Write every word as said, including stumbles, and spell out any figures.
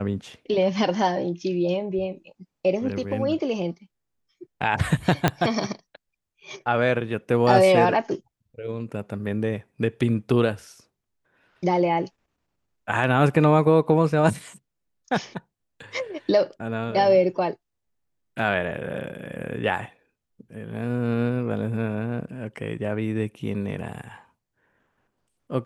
Da Vinci. Leonardo da Vinci, bien, bien, bien. Eres un Bien, tipo muy bien. inteligente. Ah, a ver, yo te voy a A ver, hacer ahora tú. pregunta también de, de pinturas. Dale, dale. Ah, nada más que no me acuerdo cómo se llama. Lo- Ah, a no, ver, ¿cuál? a ver, eh, ya. Eh, vale, eh, Ok, ya vi de quién era. Ok,